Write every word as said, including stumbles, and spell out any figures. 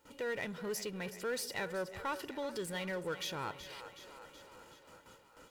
third, I'm hosting my first ever Profitable Designer Workshop.